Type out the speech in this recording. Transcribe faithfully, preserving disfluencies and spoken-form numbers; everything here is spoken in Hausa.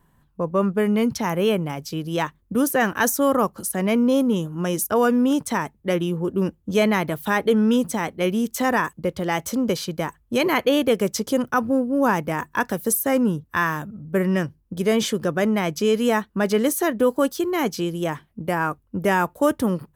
babban birnin tarayyar Najeriya. Dutsen Aso Rock sananne ne mai tsawon mita ɗari hudu, yana da faɗin mita ɗari tara da talatin da shida. Yana ɗaya daga cikin abubuwa da aka fi sani a birnin. Gidan Shugaban Najeriya, Majalisar Dokokin Najeriya da, da Kotun